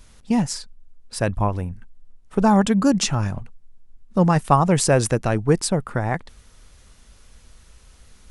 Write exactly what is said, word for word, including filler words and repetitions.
"Yes," said Pauline, "for thou art a good child, though my father says that thy wits are cracked."